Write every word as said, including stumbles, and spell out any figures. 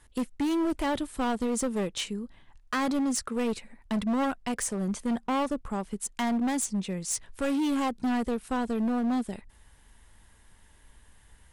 If being without a father is a virtue, Adam is greater and more excellent than all the prophets and messengers, for he had neither father nor mother.